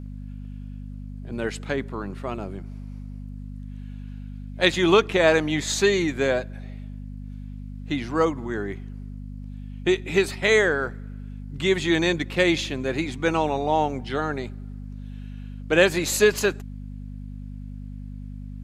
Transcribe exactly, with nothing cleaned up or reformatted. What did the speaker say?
And there's paper in front of him. As you look at him, you see that he's road weary. His hair gives you an indication that he's been on a long journey. But as he sits at